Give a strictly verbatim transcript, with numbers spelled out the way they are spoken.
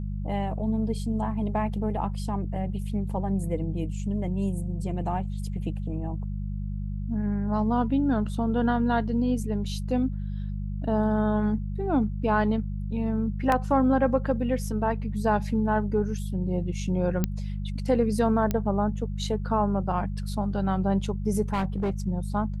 Ee, onun dışında hani belki böyle akşam e, bir film falan izlerim diye düşündüm de ne izleyeceğime dair hiçbir fikrim yok. Hmm, vallahi bilmiyorum. Son dönemlerde ne izlemiştim? Eee, bilmiyorum. Yani e, platformlara bakabilirsin. Belki güzel filmler görürsün diye düşünüyorum. Çünkü televizyonlarda falan çok bir şey kalmadı artık son dönemde. Hani çok dizi takip etmiyorsan.